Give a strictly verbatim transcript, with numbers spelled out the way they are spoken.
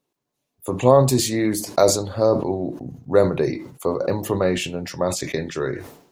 The plant is used as an herbal remedy for inflammation and traumatic injury.